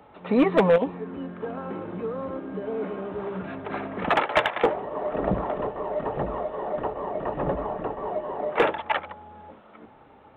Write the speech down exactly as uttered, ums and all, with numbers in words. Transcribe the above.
Teasing me?